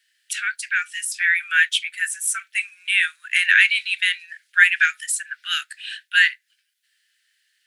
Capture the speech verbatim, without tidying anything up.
talked about this very much because it's something new, and I didn't even write about this in the book, but